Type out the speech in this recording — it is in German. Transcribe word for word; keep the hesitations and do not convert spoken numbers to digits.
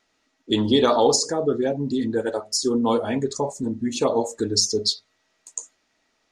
In jeder Ausgabe werden die in der Redaktion neu eingetroffenen Bücher aufgelistet.